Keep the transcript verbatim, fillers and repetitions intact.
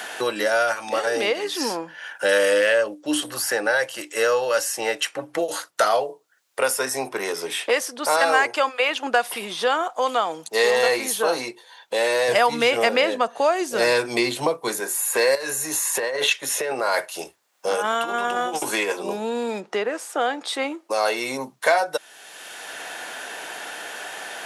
olhar mais... É mesmo? É, o curso do Senac é, o, assim, é tipo portal para essas empresas. Esse do ah, Senac é o mesmo da Firjan ou não? É, isso aí. É, é, o me, é a mesma é, coisa? É a mesma coisa. SESI, SESC, Senac. Ah, tudo do governo. Hum, interessante, hein? Aí cada